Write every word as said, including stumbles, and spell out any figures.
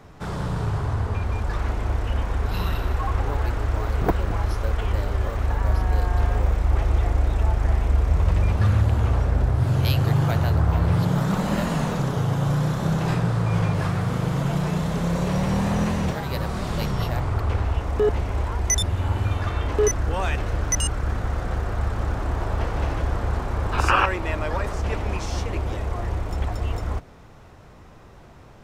Sorry, man, my wife's giving me shit again.